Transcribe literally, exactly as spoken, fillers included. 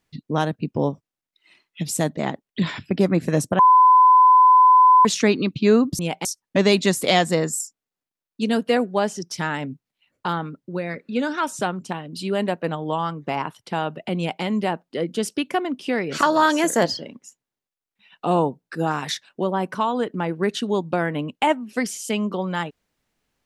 A lot of people have said that. Forgive me for this, but I straighten your pubes. Yeah. Are they just as is? You know, there was a time um, where, you know how sometimes you end up in a long bathtub and you end up uh, just becoming curious. How long is it? Things. Oh, gosh. Well, I call it my ritual burning every single night.